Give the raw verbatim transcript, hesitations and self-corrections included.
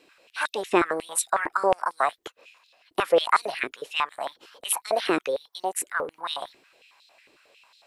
Happy families are all alike. Every unhappy family is unhappy in its own way.